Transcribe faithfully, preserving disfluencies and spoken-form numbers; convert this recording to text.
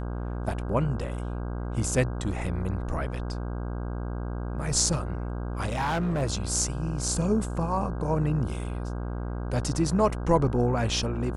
that one day he said to him in private, "My son, I am, as you see, so far gone in years, that it is not probable I shall live